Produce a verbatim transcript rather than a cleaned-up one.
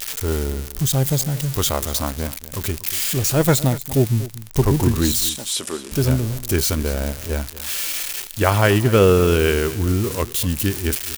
Øh, på Sci-Fi-snak, ja. På Sci-Fi-snak, ja. Okay. Eller Sci-Fi-snak-gruppen på, på Goodreads. Goodreads. Selvfølgelig. Det er sådan, ja, det er. Det er sådan, det er, ja. Jeg har ikke været øh, ude og kigge efter